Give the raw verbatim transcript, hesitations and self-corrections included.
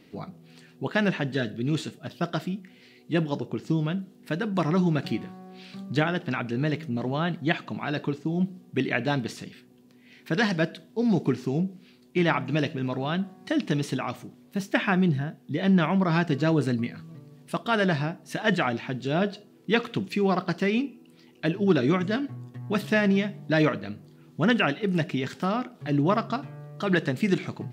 واحد. وكان الحجاج بن يوسف الثقفي يبغض كلثوما فدبر له مكيدة جعلت من عبد الملك بن مروان يحكم على كلثوم بالإعدام بالسيف. فذهبت أم كلثوم إلى عبد الملك بن مروان تلتمس العفو، فاستحى منها لأن عمرها تجاوز المئة، فقال لها سأجعل الحجاج يكتب في ورقتين، الأولى يعدم والثانية لا يعدم، ونجعل ابنك يختار الورقة قبل تنفيذ الحكم.